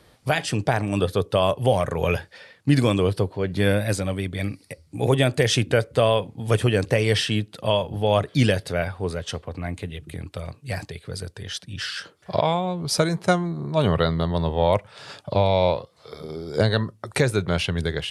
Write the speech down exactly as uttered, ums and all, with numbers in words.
Váltsunk pár mondatot a varról. Mit gondoltok, hogy ezen a vé bén hogyan teljesített, a, vagy hogyan teljesít a var, illetve hozzácsaphatnánk egyébként a játékvezetést is? A, szerintem nagyon rendben van a var. A, engem kezdetben sem idegesített